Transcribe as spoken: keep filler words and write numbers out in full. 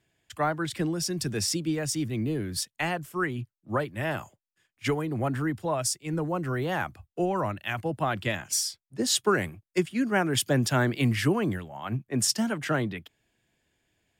Subscribers can listen to the C B S Evening News ad-free right now. Join Wondery Plus in the Wondery app or on Apple Podcasts. This spring, if you'd rather spend time enjoying your lawn instead of trying to